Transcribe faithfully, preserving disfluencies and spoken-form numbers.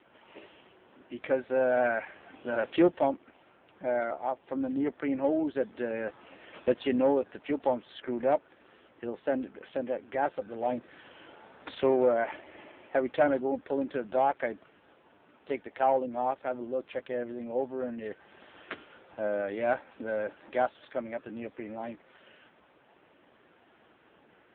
because uh, the fuel pump uh, off from the neoprene hose that uh, lets you know if the fuel pump's screwed up. It'll send send that gas up the line. So uh, every time I go and pull into the dock, I take the cowling off, have a look, check everything over, and uh, uh, yeah, the gas is coming up the neoprene line.